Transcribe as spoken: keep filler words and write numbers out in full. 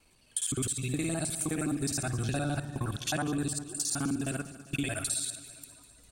Sus ideas fueron desarrolladas por Charles Sanders Peirce.